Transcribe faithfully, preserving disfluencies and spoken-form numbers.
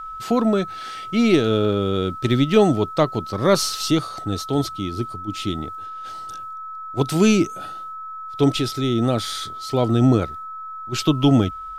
формы и э, переведем вот так вот раз всех на эстонский язык обучения. Вот вы, в том числе и наш славный мэр, вы что думаете?